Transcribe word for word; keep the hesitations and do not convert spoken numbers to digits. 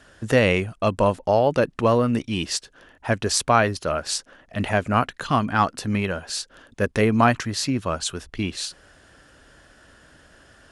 They, above all that dwell in the east, have despised us, and have not come out to meet us, that they might receive us with peace.